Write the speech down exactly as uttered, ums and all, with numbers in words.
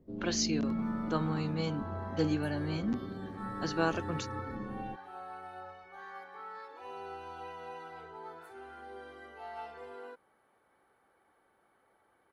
La pressió del moviment d'alliberament es va reconstruir.